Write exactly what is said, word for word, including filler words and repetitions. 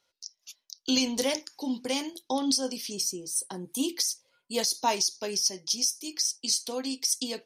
L'indret comprèn onze edificis antics i espais paisatgístics històrics i actuals.